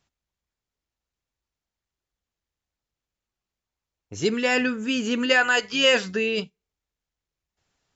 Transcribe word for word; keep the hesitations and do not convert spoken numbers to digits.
Земля любви, земля надежды.